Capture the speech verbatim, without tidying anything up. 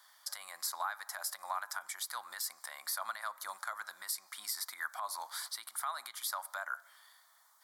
and saliva testing, a lot of times you're still missing things. So I'm going to help you uncover the missing pieces to your puzzle so you can finally get yourself better.